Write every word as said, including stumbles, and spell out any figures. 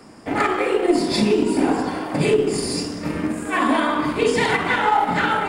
My name is Jesus. Peace. Uh-huh. He said, I got all power